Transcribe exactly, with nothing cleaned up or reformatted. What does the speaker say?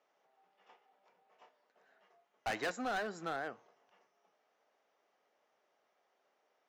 А я знаю, знаю.